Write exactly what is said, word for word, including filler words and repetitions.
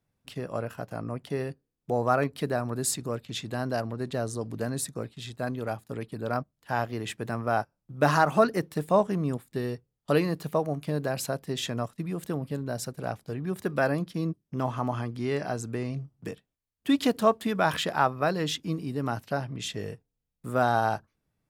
که آره خطرناکه. باورم که در مورد سیگار کشیدن، در مورد جذاب بودن سیگار کشیدن یا رفتاری که دارم تغییرش بدم و به هر حال اتفاقی میفته. حالا این اتفاق ممکنه در سطح شناختی بیفته، ممکنه در سطح رفتاری بیفته، برای اینکه این ناهماهنگی از بین بره. توی کتاب توی بخش اولش این ایده مطرح میشه و